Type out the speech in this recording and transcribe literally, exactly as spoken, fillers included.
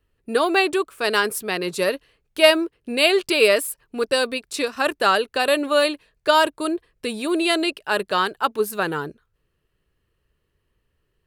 نومیڈُک finance manager came گنیلٹے یَس مُطٲبِق چھِ ہڑتال کرَن وٲلۍ کارکُن تہٕ یونینٕک ارکان اپُز وانان۔